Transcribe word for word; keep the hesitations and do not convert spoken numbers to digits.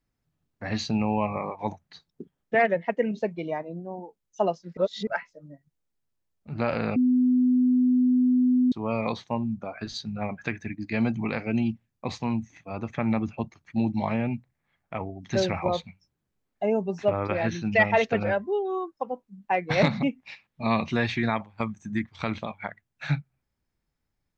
بحس ان هو غلط. فعلا حتى المسجل يعني انه خلص انت بس احسن يعني. لا، سواء اصلا بحس انها محتاجه تركيز جامد، والاغاني اصلا في هدفها انها بتحطك في مود معين او بتسرح بالضبط. اصلا. ايوه بالضبط، يعني فبحس بتلاقي انها مش حالك فجأة تمام. بوم خبطت بحاجة يعني. اه، تلاقي شيرين عبد الوهاب بتديك مخالفه او حاجه.